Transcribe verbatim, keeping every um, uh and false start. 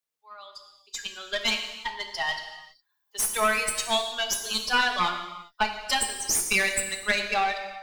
world between the living and the dead. The story is told mostly in dialogue by dozens of spirits in the graveyard,